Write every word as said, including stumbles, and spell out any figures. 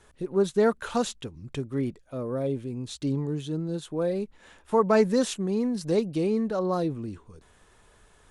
It was their custom to greet arriving steamers in this way, for by this means they gained a livelihood.